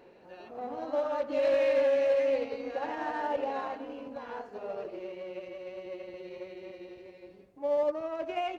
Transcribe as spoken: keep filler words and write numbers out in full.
Молоді, я не на зорі. Молоді.